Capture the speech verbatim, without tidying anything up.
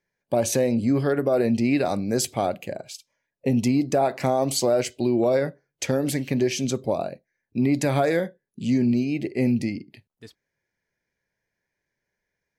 by saying you heard about Indeed on this podcast. Indeed.com slash Blue Wire. Terms and conditions apply. Need to hire? You need Indeed.